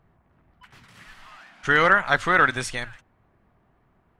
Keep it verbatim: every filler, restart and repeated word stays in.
Pre-order? I pre-ordered this game.